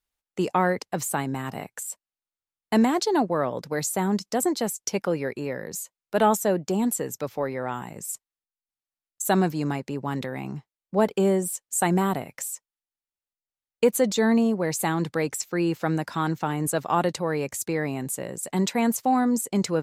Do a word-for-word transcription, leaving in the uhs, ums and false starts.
The art of cymatics. Imagine a world where sound doesn't just tickle your ears, but also dances before your eyes. Some of you might be wondering, what is cymatics? It's a journey where sound breaks free from the confines of auditory experiences and transforms into a